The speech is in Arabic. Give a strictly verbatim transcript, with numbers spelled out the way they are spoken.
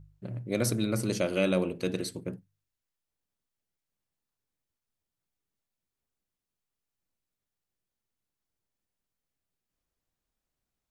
يناسب للناس اللي شغالة واللي بتدرس وكده.